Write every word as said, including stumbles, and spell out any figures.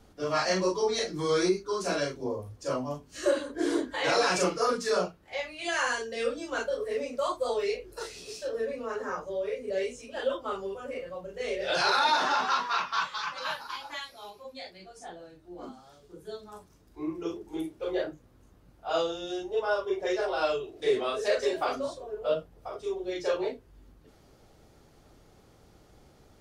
Và em có công nhận với câu trả lời của chồng không? Đã là chồng tốt chưa? Em nghĩ là nếu như mà tự thấy mình tốt rồi ấy, tự thấy mình hoàn hảo rồi ấy, thì đấy chính là lúc mà mối quan hệ có vấn đề đấy. Anh Giang có công nhận với câu trả lời của của Dương không? Ừ, đúng, mình công nhận. Ờ, nhưng mà mình thấy rằng là để mà xét trên phạm ờ, phạm trù người chồng ấy,